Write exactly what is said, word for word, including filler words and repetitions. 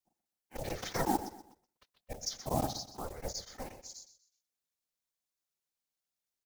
and he felt its force on his face.